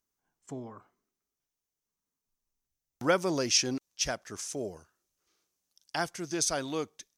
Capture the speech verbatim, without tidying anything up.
four. Revelation chapter four. After this I looked,